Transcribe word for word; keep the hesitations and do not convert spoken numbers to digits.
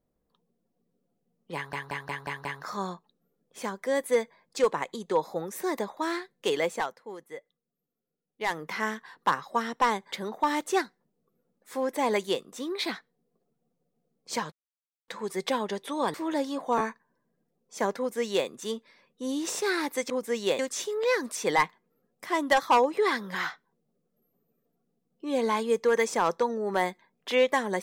然然然然然然后，小鸽子就把一朵红色的花给了小兔子，让它把花瓣成花酱，敷在了眼睛上。小兔子照着做了，敷了一会儿，小兔子眼睛一下子兔子眼就清亮起来，看得好远啊！越来越多的小动物们知道了